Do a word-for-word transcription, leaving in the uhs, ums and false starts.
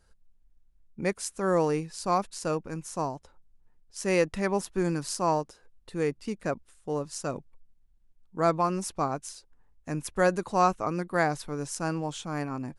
Mix thoroughly soft soap and salt. Say a tablespoon of salt to a teacup full of soap. Rub on the spots and spread the cloth on the grass where the sun will shine on it.